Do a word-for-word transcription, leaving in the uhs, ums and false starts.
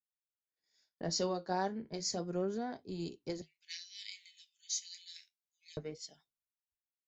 La seva carn és saborosa i és emprada en l'elaboració de la bullabessa.